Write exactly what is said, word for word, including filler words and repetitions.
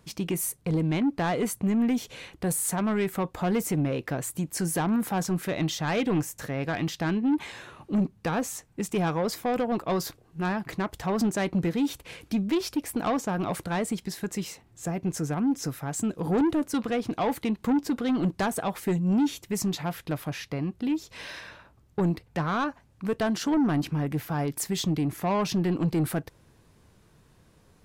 wichtiges Element da ist, nämlich das Summary for Policymakers, die Zusammenfassung für Entscheidungsträger, entstanden. Und das ist die Herausforderung aus naja, knapp tausend Seiten Bericht, die wichtigsten Aussagen auf dreißig bis vierzig Seiten zusammenzufassen, runterzubrechen, auf den Punkt zu bringen und das auch für Nichtwissenschaftler verständlich. Und da wird dann schon manchmal gefeilt zwischen den Forschenden und den Vertretern